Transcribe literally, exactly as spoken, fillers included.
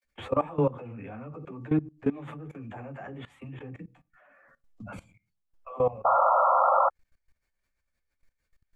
بصراحة هو كان يعني أنا كنت بتضغط دايما في فترة الامتحانات عادي في السنين اللي فاتت. بس اه